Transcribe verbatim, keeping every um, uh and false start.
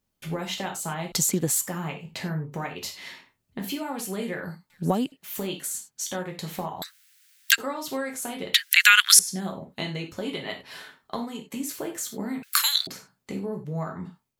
rushed outside to see the sky turn bright. A few hours later, white flakes started to fall. The girls were excited. They thought it was snow, and they played in it. Only these flakes weren't cold. They were warm.